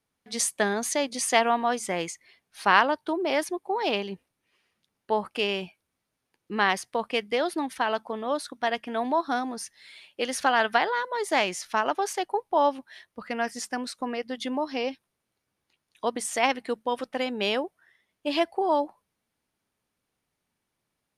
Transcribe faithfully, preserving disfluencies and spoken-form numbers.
distância e disseram a Moisés: "Fala tu mesmo com ele, porque mas porque Deus não fala conosco para que não morramos". Eles falaram: "Vai lá Moisés, fala você com o povo, porque nós estamos com medo de morrer". Observe que o povo tremeu e recuou.